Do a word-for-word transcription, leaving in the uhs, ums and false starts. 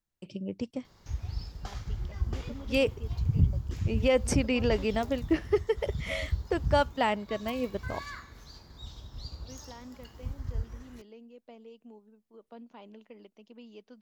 देखेंगे, ठीक है। हाँ ठीक है, ये तो मुझे ये बहुत ही अच्छी डील लगी। ये अच्छी डील लगी ना, बिल्कुल। तो कब प्लान करना है ये बताओ। अभी प्लान करते हैं, जल्द ही मिलेंगे। पहले एक मूवी अपन फाइनल कर लेते हैं कि भाई ये तो